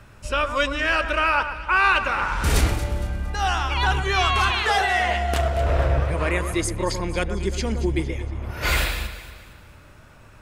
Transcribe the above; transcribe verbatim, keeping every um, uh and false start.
В недра ада! Да! Дорвем! Погнали! Говорят, здесь в прошлом году девчонку убили.